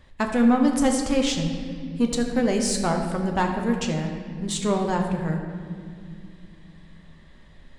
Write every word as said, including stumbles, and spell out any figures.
After a moment's hesitation, he took her lace scarf from the back of her chair and strolled after her.